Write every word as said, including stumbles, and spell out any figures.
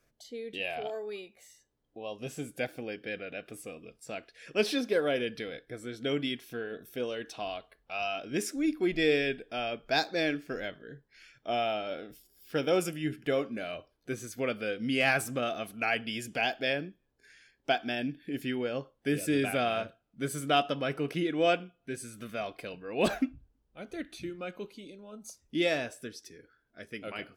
two to yeah. four weeks. Well, this has definitely been an episode that sucked. Let's just get right into it, because there's no need for filler talk. Uh, this week we did uh, Batman Forever. Uh, for those of you who don't know, this is one of the miasma of nineties Batman. Batman, if you will. This yeah, is uh, this is not the Michael Keaton one. This is the Val Kilmer one. Aren't there two Michael Keaton ones? Yes, there's two. I think okay. Michael